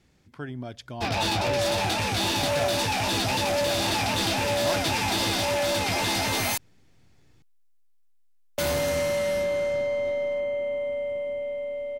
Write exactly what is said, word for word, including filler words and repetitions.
pretty much gone.